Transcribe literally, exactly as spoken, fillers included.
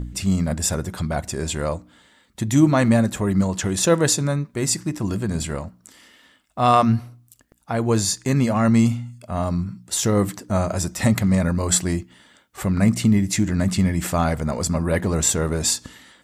eighteen, I decided to come back to Israel to do my mandatory military service and then basically to live in Israel. Um, I was in the Army, um, served uh, as a tank commander mostly from nineteen eighty-two to nineteen eighty-five, and that was my regular service.